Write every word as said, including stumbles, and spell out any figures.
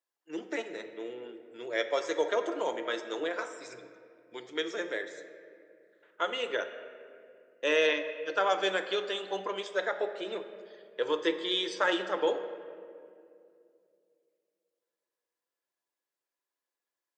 Não tem, né? Não, não, é, pode ser qualquer outro nome, mas não é racismo. Muito menos reverso. Amiga, é, eu tava vendo aqui, eu tenho um compromisso daqui a pouquinho. Eu vou ter que sair, tá bom?